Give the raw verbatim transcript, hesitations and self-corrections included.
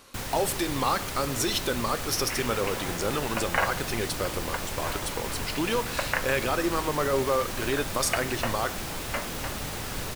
auf den Markt an sich, denn Markt ist das Thema der heutigen Sendung und unser Marketing-Experte Markus Bartelt ist bei uns im Studio. Äh, gerade eben haben wir mal darüber geredet, was eigentlich ein Markt